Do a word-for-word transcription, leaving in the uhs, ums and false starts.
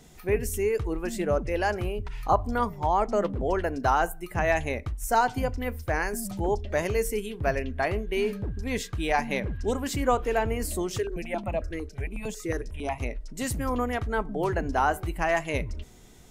फिर से उर्वशी रौतेला ने अपना हॉट और बोल्ड अंदाज दिखाया है, साथ ही अपने फैंस को पहले से ही वैलेंटाइन डे विश किया है। उर्वशी रौतेला ने सोशल मीडिया पर अपना एक वीडियो शेयर किया है जिसमें उन्होंने अपना बोल्ड अंदाज दिखाया है।